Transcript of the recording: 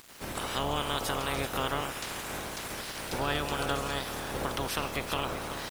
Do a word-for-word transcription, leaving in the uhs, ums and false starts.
हवा न चलने के कारण वायुमंडल में प्रदूषण के कारण